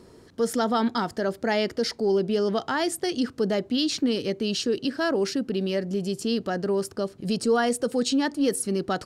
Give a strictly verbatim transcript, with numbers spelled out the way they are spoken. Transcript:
По словам авторов проекта «Школа Белого Аиста», их подопечные – это еще и хороший пример для детей и подростков. Ведь у аистов очень ответственный подход